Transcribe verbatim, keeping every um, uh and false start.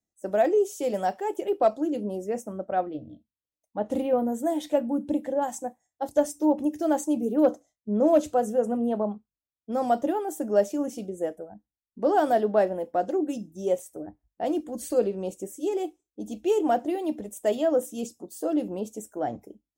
Собрались, сели на катер и поплыли в неизвестном направлении. «Матрена, знаешь, как будет прекрасно! Автостоп, никто нас не берет! Ночь под звездным небом!» Но Матрена согласилась и без этого. Была она Любавиной подругой детства. Они пуд соли вместе съели, и теперь Матрене предстояло съесть пуд соли вместе с Кланькой.